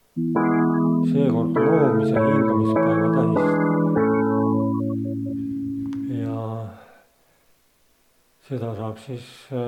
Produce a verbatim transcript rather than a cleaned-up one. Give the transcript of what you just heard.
seekord loomise hingamispäeva tähistame. Ja seda saab siis